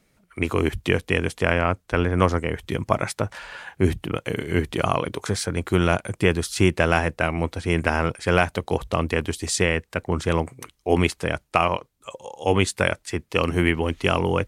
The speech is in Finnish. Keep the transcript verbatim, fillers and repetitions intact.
niin kuin yhtiöt tietysti ajaa tällaisen osakeyhtiön parasta yhtiö, yhtiöhallituksessa, niin kyllä tietysti siitä lähdetään, mutta siitähän se lähtökohta on tietysti se, että kun siellä on omistajat, taho, omistajat sitten on hyvinvointialueet